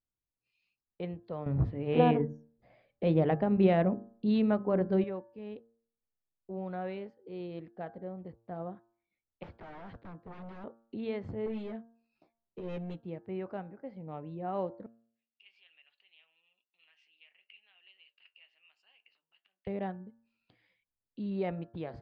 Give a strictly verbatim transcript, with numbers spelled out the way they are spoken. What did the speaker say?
Entonces, Claro. ella la cambiaron y me acuerdo yo que una vez eh, el catre donde estaba estaba bastante dañado y ese día eh, mi tía pidió cambio, que si no había otro, que si al menos tenía un- una silla reclinable de estas que hacen masaje, que son bastante grandes, y a mi tía